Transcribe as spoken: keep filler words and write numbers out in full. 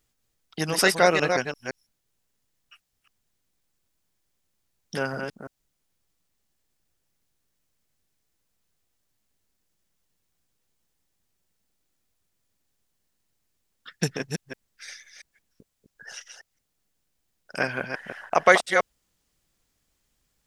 E não sai caro, né, cara? Aham. Aham. A parte de